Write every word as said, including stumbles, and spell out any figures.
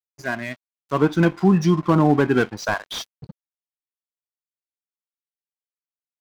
میزنه تا بتونه پول جور کنه و بده به پسرش.